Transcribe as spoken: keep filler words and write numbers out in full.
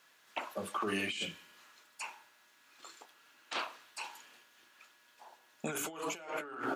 of creation. In the fourth chapter